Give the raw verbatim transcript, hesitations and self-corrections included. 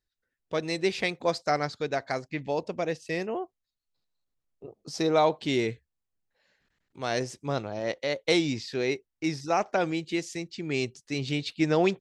Pode nem deixar encostar nas coisas da casa, que volta parecendo sei lá o quê. Mas, mano, é, é, é isso. É exatamente esse sentimento. Tem gente que não